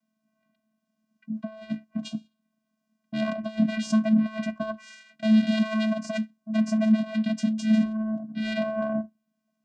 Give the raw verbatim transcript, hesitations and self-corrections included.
There's something magical in the universe. There's something magical to do.